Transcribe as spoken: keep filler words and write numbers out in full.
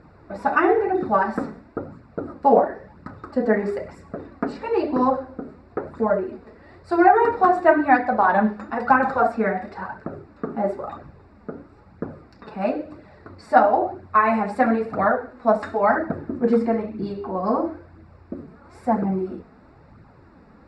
So I'm going to plus four to thirty-six, which is going to equal forty. So whatever I plus down here at the bottom, I've got a plus here at the top as well. Okay, so I have seventy-four plus four, which is going to equal seventy.